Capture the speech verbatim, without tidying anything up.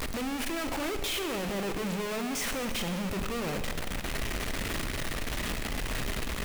then you feel quite sure that it was your misfortune he deplored.